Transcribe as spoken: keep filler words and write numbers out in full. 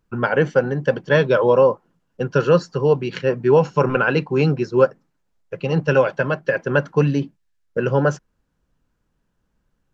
المعرفه ان انت بتراجع وراه. انت جاست هو بيخ... بيوفر من عليك وينجز وقت. لكن انت لو اعتمدت اعتماد كلي، اللي هو مثلا